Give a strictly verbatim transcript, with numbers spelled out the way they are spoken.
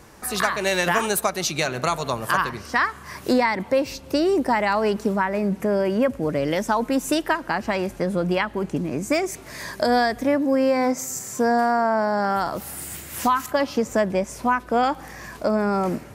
Și dacă A, ne enervăm, da? ne scoatem și ghearele. Bravo, doamnă, foarte bine. Așa? Iar peștii care au echivalent iepurele sau pisica, că așa este zodiacul chinezesc, trebuie să facă și să desfacă